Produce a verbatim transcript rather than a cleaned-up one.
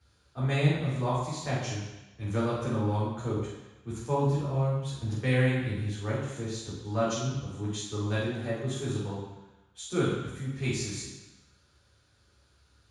A man of lofty stature, enveloped in a long coat, with folded arms, and bearing in his right fist a bludgeon of which the leaden head was visible, stood a few paces